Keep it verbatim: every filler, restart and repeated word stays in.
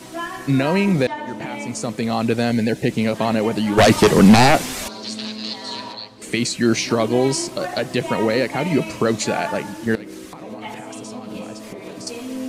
knowing that you're passing something on to them and they're picking up on it whether you like it or not, face your struggles a, a different way. Like, how do you approach that? Like, you're like, I don't want to pass this on to my students.